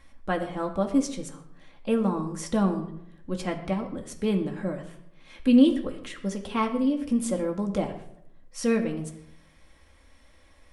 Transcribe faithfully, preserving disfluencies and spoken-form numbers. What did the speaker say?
by the help of his chisel, a long stone, which had doubtless been the hearth, beneath which was a cavity of considerable depth, serving as